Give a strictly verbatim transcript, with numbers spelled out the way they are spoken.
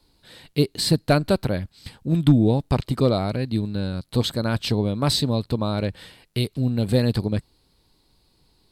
e settantatré, un duo particolare di un toscanaccio come Massimo Altomare e un veneto come